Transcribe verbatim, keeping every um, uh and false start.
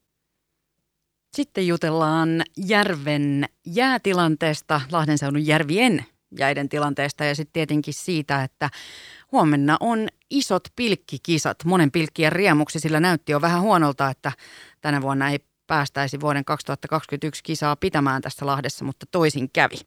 Sitten jutellaan järven jäätilanteesta, Lahden seudun järvien jäiden tilanteesta ja sitten tietenkin siitä, että huomenna on isot pilkkikisat, monen pilkkien riemuksi, sillä näytti jo vähän huonolta, että tänä vuonna ei päästäisi vuoden kaksituhattakaksikymmentäyksi kisaa pitämään tässä Lahdessa, mutta toisin kävi.